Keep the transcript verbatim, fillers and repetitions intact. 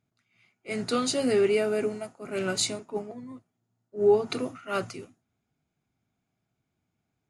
Entonces debería haber una correlación con uno u otro ratio.